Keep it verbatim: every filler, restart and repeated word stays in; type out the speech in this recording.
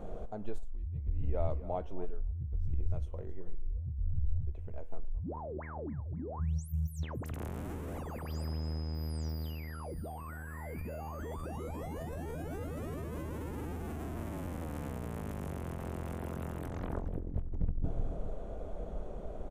I'm just sweeping the uh, modulator frequency, and that's why you're hearing the, uh, the different F M tones.